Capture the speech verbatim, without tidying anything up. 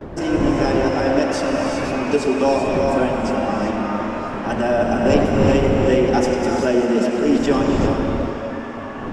I met some, some Düsseldorf friends of mine, and, uh, and they, they, they asked me to play in this. Please join me.